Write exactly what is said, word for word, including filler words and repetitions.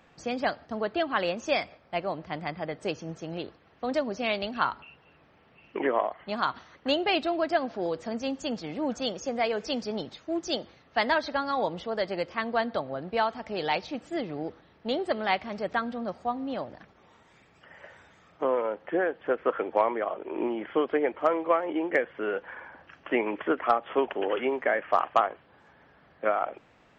先生通过电话连线来跟我们谈谈他的最新经历。冯正虎先生您好。你好。你好，您被中国政府曾经禁止入境，现在又禁止你出境，反倒是刚刚我们说的这个贪官董文标，他可以来去自如。您怎么来看这当中的荒谬呢？嗯，这确实很荒谬。你说这些贪官应该是禁止他出国，应该法办，对吧？